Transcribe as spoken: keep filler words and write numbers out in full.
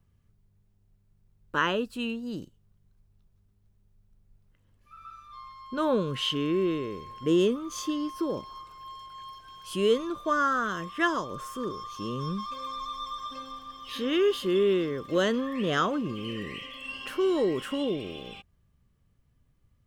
白居易。弄石临溪作，寻花绕寺行。时时闻鸟语，处处